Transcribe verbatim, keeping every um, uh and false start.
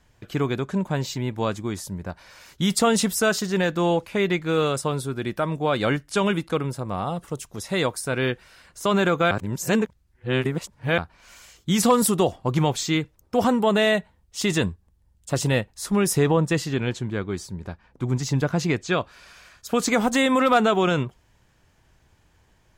기록에도 큰 관심이 모아지고 있습니다. 이천십사 시즌에도 K리그 선수들이 땀과 열정을 밑거름 삼아 프로축구 새 역사를 써내려갈 이 선수도 어김없이 또 한 번의 시즌, 자신의 스물세 번째 시즌을 준비하고 있습니다. 누군지 짐작하시겠죠? 스포츠계 화제 인물을 만나보는